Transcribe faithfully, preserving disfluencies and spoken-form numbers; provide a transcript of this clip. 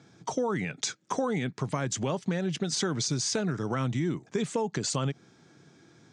Corient. Corient provides wealth management services centered around you. They focus on